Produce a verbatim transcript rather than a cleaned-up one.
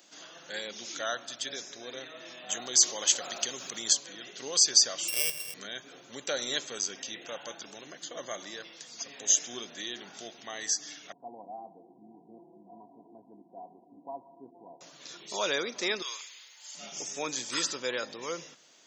é, do cargo de diretora de uma escola, acho que é Pequeno Príncipe. Ele trouxe esse assunto, né, muita ênfase aqui para a tribuna. Como é que o senhor avalia essa postura dele, um pouco mais acalorada, um assunto mais delicado, assim, quase pessoal? Olha, eu entendo o ponto de vista do vereador.